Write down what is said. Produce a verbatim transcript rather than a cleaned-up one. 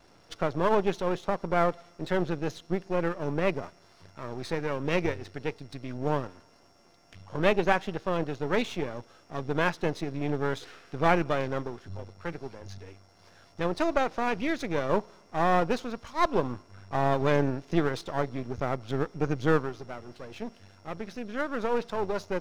which cosmologists always talk about in terms of this Greek letter omega. Uh, we say that omega is predicted to be one. Omega is actually defined as the ratio of the mass density of the universe divided by a number which we call the critical density. Now, until about five years ago, uh, this was a problem uh, when theorists argued with, obser with observers about inflation, uh, because the observers always told us that